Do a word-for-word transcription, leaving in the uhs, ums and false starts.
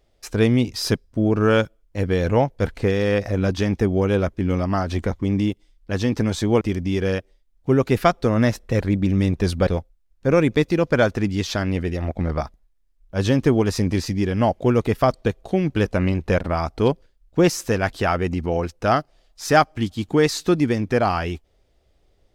estremi, seppur è vero, perché la gente vuole la pillola magica, quindi la gente non si vuole dire quello che hai fatto non è terribilmente sbagliato, però ripetilo per altri dieci anni e vediamo come va. La gente vuole sentirsi dire no, quello che hai fatto è completamente errato, questa è la chiave di volta, se applichi questo diventerai